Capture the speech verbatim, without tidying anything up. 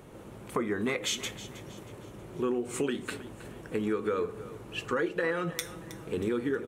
for your next little fleek. And you'll go straight down and you'll hear